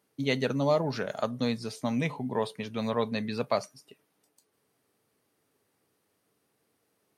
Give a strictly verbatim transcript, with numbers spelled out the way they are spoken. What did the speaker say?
ядерного оружия — одной из основных угроз международной безопасности.